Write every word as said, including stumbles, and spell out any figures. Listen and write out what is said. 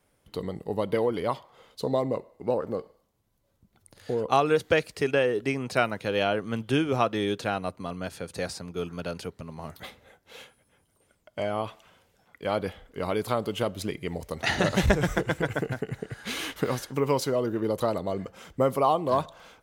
och var dåliga som Malmö varit nu. Och... All respekt till dig, din tränarkarriär, men du hade ju tränat Malmö F F till S M-guld med den truppen de har. Ja, jag hade, jag hade tränat en Champions League i måtten. För det första jag aldrig ville träna Malmö. Men för det andra